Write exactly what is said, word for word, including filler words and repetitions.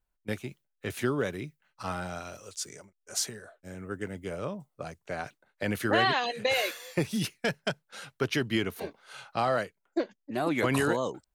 Nikki, if you're ready, uh, let's see, I'm going to do this here. And we're going to go like that. And if you're ready. Yeah, I'm big. Yeah, but you're beautiful. All right. No, you're when close. You're,